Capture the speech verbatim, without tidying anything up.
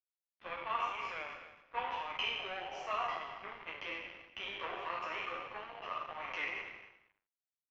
在巴士上，剛才經過沙田雍平徑，見到發仔公公場外景。